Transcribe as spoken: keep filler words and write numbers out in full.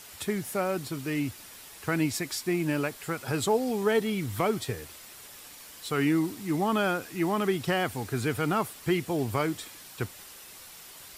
two-thirds of the twenty sixteen electorate has already voted. So you you want to you want to be careful, because if enough people vote to